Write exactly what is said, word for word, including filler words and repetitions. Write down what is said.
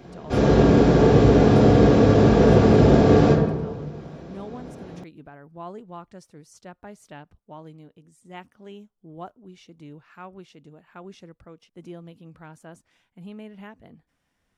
to also no one's going to treat you better. Wally walked us through step by step. Wally knew exactly what we should do, how we should do it, how we should approach the deal making process, and he made it happen.